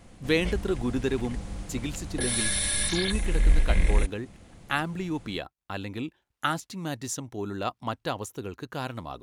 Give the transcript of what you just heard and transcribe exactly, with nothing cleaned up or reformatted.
വേണ്ടത്ര ഗുരുതരവും ചികിത്സിച്ചില്ലെങ്കിൽ തൂങ്ങിക്കിടക്കുന്ന കൺപോളകൾ ആംബ്ലിയോപിയ അല്ലെങ്കിൽ ആസ്റ്റിഗ്മാറ്റിസം പോലുള്ള മറ്റ് അവസ്ഥകൾക്ക് കാരണമാകും.